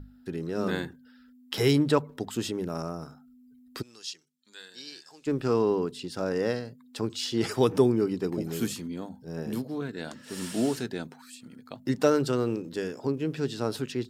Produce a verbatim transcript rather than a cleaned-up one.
드리면 네. 개인적 복수심이나 분노심이 네. 홍준표 지사의 정치 원동력이 되고 있는 복수심이요? 네. 누구에 대한 무엇에 대한 복수심입니까? 일단은 저는 이제 홍준표 지사는 솔직히